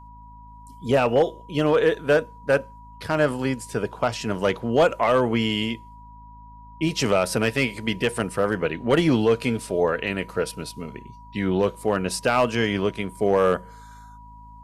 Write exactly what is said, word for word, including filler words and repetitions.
Yeah, well, you know, it, that that kind of leads to the question of, like, what are we, each of us, and I think it can be different for everybody, what are you looking for in a Christmas movie? Do you look for nostalgia? Are you looking for